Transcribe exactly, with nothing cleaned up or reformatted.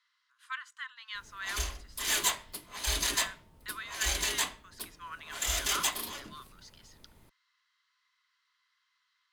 Föreställningen så är jag återstöd. Det var ju en buskisvarning av det hela. Det var buskis.